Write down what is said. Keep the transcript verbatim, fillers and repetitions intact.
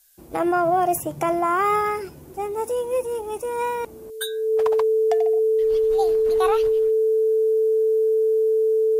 நம்ம ஒரு சிக்கல்லா